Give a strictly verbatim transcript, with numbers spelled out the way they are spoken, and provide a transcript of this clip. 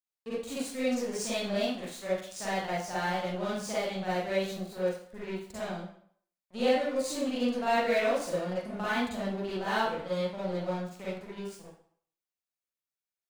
If two strings of the same length are stretched side by side and one set in vibration so as to produce tone, the other will soon begin to vibrate also, and the combined tone will be louder than if only one string produced them.